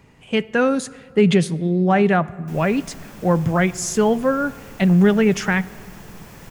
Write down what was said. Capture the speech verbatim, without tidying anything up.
hit those, they just light up white or bright silver and really attract